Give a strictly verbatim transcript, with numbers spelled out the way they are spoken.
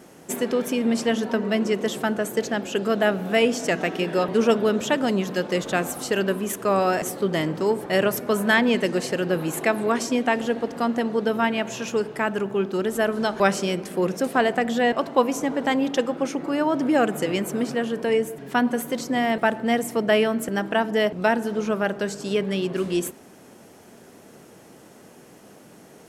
Instytucji myślę, że to będzie też fantastyczna przygoda wejścia takiego dużo głębszego niż dotychczas w środowisko studentów, rozpoznanie tego środowiska właśnie także pod kątem budowania przyszłych kadr kultury, zarówno właśnie twórców, ale także odpowiedź na pytanie, czego poszukują odbiorcy, więc myślę, że to jest fantastyczne partnerstwo dające naprawdę bardzo dużo wartości jednej i drugiej strony.